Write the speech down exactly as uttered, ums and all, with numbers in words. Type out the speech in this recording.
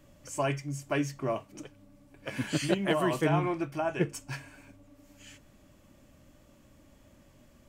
sighting spacecraft. Meanwhile, everything... down on the planet.